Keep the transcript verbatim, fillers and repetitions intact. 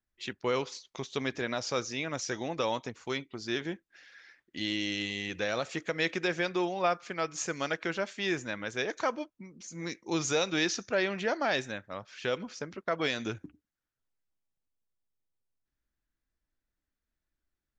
Tipo, eu costumo treinar sozinho na segunda, ontem fui, inclusive. E daí ela fica meio que devendo um lá pro final de semana que eu já fiz, né? Mas aí eu acabo me- usando isso pra ir um dia a mais, né? Ela chama, sempre acabo indo.